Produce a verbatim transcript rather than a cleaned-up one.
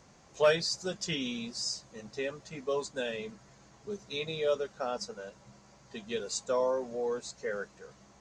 Place the T's in Tim Tebow's name with any other consonant to get a Star Wars character.